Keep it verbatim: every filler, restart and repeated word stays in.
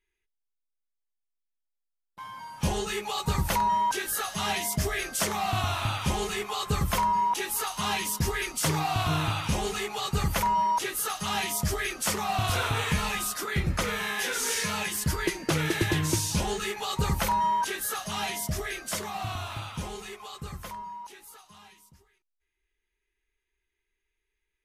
Holy motherfucker, it's a ice cream truck. Holy motherfucker, it's a ice cream truck. Holy motherfucker, it's a ice cream truck. Give me ice cream, bitch. Give me ice cream, bitch. Holy motherfucker, it's a ice cream truck. Holy motherfucker, it's a ice cream.